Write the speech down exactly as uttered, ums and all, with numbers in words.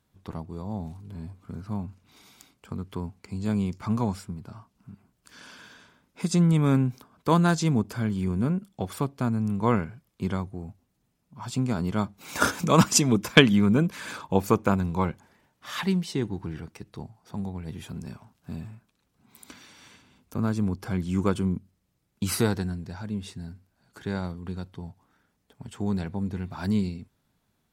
더라고요. 네, 그래서 저도 또 굉장히 반가웠습니다. 혜진님은 떠나지 못할 이유는 없었다는 걸 이라고 하신 게 아니라 떠나지 못할 이유는 없었다는 걸 하림 씨의 곡을 이렇게 또 선곡을 해주셨네요. 네. 떠나지 못할 이유가 좀 있어야 되는데 하림 씨는 그래야 우리가 또 정말 좋은 앨범들을 많이